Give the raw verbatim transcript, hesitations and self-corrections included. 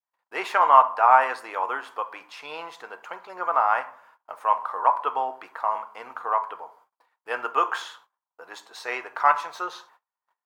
They shall not die as the others, but be changed in the twinkling of an eye, and from corruptible become incorruptible. Then the books, that is to say, the consciences,